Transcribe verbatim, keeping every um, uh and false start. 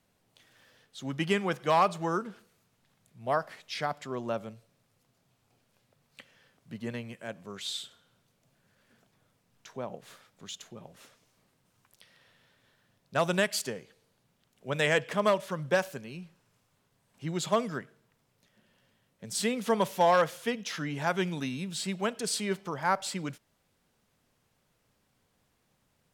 So we begin with God's Word, Mark chapter eleven, beginning at verse twelve. Verse twelve. Now the next day, when they had come out from Bethany, he was hungry. And seeing from afar a fig tree having leaves, he went to see if perhaps he would